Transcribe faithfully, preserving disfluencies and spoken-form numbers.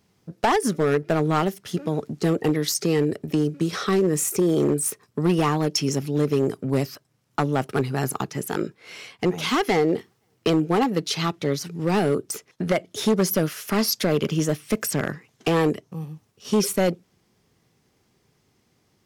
buzzword, but a lot of people don't understand the behind-the-scenes realities of living with a loved one who has autism. And right. Kevin, in one of the chapters, wrote that he was so frustrated. He's a fixer. And mm-hmm. he said,